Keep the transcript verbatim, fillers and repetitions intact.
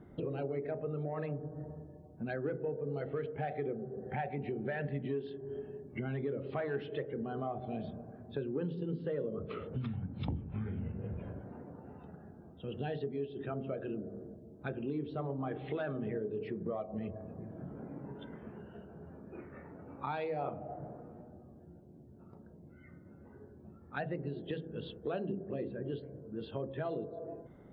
When I wake up in the morning and I rip open my first packet of, package of Vantages, trying to get a fire stick in my mouth, and I, it says Winston-Salem. So it's nice of you to come so I could, I could leave some of my phlegm here that you brought me. I, uh, I think this is just a splendid place. I just, this hotel is